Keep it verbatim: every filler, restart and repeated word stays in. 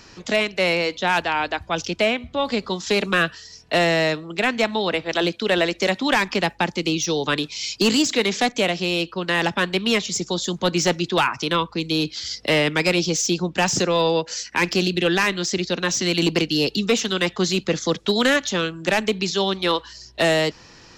un trend già da, da qualche tempo che conferma eh, un grande amore per la lettura e la letteratura anche da parte dei giovani. Il rischio in effetti era che con la pandemia ci si fosse un po' disabituati, no? Quindi eh, magari che si comprassero anche libri online, non si ritornasse nelle librerie. Invece non è così, per fortuna. C'è un grande bisogno eh,